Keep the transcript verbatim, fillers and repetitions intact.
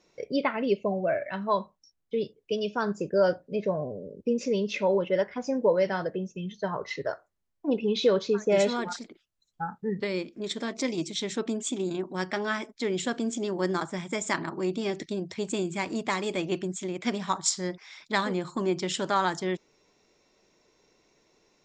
意大利风味儿，然后就给你放几个那种冰淇淋球，我觉得开心果味道的冰淇淋是最好吃的。那你平时有吃一啊，你些什么说到这里，啊？嗯对你说到这里，就是说冰淇淋，我还刚刚就是你说冰淇淋，我脑子还在想着，我一定要给你推荐一下意大利的一个冰淇淋，特别好吃。然后嗯你后面就说到了，就是